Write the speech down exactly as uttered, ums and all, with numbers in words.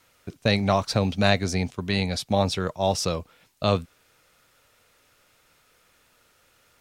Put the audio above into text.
thank Knox Homes Magazine for being a sponsor also of